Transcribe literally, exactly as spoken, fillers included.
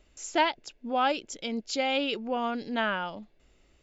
Set white in J one now.